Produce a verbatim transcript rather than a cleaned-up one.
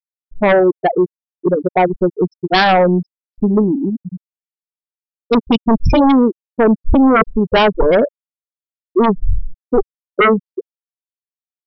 told that is, you know, the Bible says is ground to lead, if he continue, continuously does it, is, is